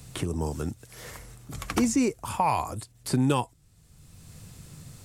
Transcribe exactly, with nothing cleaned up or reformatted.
moment. Is it hard to not